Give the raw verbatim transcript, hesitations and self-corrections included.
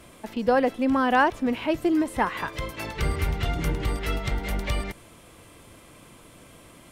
في دولة الإمارات من حيث المساحة.